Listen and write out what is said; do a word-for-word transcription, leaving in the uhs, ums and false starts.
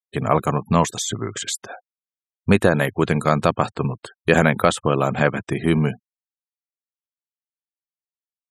alkanut nousta syvyyksistä. Mitään ei kuitenkaan tapahtunut, ja hänen kasvoillaan häivähti hymy.